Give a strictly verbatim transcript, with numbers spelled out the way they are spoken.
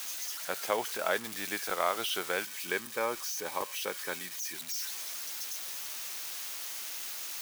Er tauchte ein in die literarische Welt Lembergs, der Hauptstadt Galiciens.